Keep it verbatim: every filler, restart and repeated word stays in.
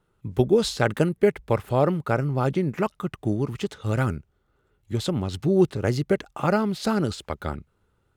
بہٕ گوس سڑکن پیٹھ پرفارم کرن واجیٚنۍ لۄکٕٹ کوٗر وٕچھتھ حٲران یۄسہٕ مضبوط رزِ پیٹھ آرام سان ٲس پکان۔